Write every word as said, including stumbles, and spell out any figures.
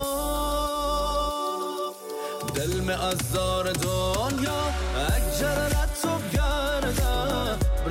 دل میں ازار دنیا اگر جلالت تو گردم